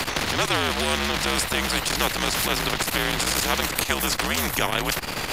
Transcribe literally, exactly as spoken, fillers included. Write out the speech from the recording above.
Another one of those things which is not the most pleasant of experiences is having to kill this green guy with